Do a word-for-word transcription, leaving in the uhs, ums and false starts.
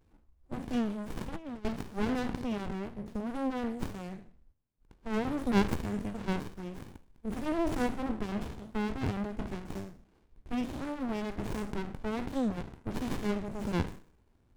Occasions, one after the other, until the man was there. All was not because of the housefly, and seated himself on a bench at the other end of the drinker, patiently awaited before Bob poured the milk which he served with his knife.